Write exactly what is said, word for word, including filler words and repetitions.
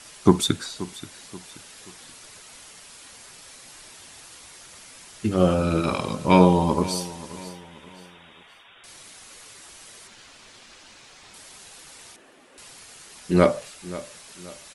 توب ستة. توب ستة. توب ستة. اه آه، أرسنال. لا. لا. لا.